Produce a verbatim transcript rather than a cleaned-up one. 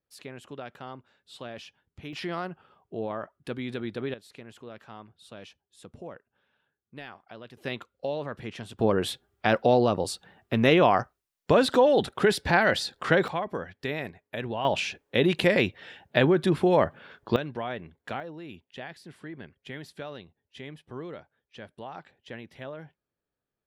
scannerschool.com slash Patreon or w w w dot scannerschool dot com slash support. Now, I'd like to thank all of our Patreon supporters at all levels, and they are Buzz Gold, Chris Paris, Craig Harper, Dan, Ed Walsh, Eddie K, Edward Dufour, Glenn Bryden, Guy Lee, Jackson Freeman, James Felling, James Peruta, Jeff Block, Jenny Taylor,